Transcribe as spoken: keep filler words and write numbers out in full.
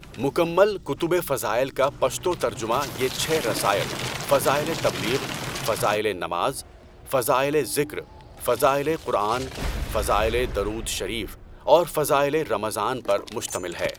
मुकम्मल कुतुब फ़ज़ाइल का पश्तो तर्जुमा ये छः रसायल फ़ज़ाइल तबलीग़, फ़ज़ाइल नमाज, फ़ज़ाइल ज़िक्र, फ़ज़ाइल क़ुरआन, फ़ज़ाइल दरूद शरीफ और फ़ज़ाइल रमज़ान पर मुश्तमिल है।